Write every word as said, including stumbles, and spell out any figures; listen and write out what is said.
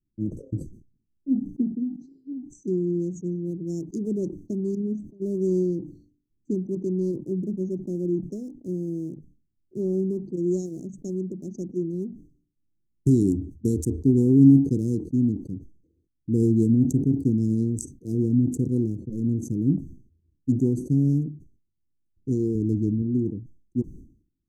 Sí, eso es verdad. Y bueno, también está lo de siempre tener un profesor favorito o, o uno que odiabas. También te pasa a ti, ¿no? Sí, de hecho tuve uno que era de química. Lo odié mucho porque una vez había mucho relajo en el salón y yo estaba eh, leyendo un libro.